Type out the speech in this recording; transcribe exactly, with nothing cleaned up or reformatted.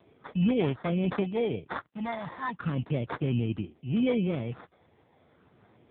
your financial goals, no matter how complex they may be. V A S